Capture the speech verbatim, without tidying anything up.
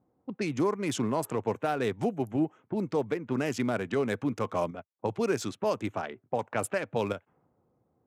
tutti i giorni sul nostro portale w w w punto ventunesima regione punto com oppure su Spotify, Podcast Apple,